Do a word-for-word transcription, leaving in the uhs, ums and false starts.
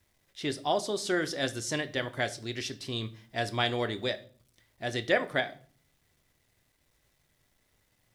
She has also serves as the Senate Democrats' leadership team as Minority Whip. As a Democrat,